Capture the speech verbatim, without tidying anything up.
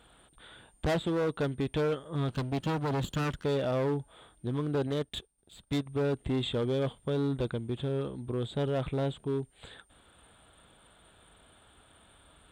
تاسو به کمپیوټر کمپیوټر به ریسټارټ کړئ او زمونږ د نیټ سپیډ به تیز شي او بیا خپل د کمپیوټر بروسر را خلاص کو